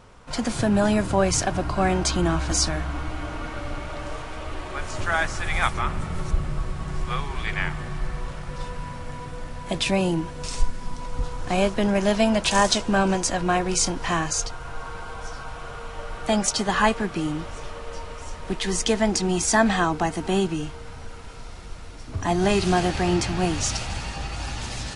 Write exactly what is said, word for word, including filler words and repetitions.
To the familiar voice of a quarantine officer. Let's try sitting up, huh? Slowly now. A dream. I had been reliving the tragic moments of my recent past. Thanks to the hyperbeam, which was given to me somehow by the baby, I laid Mother Brain to waste.